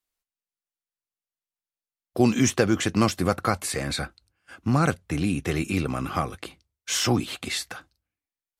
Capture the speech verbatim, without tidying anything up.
Kun ystävykset nostivat katseensa, Martti liiteli ilman halki. Suihkista.